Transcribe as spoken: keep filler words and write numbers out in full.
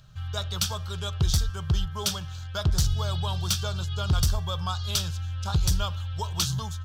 Back and fuck it up, this shit to be ruined. Back to square one, what's done is done, I covered my ends. Tighten up what was loose.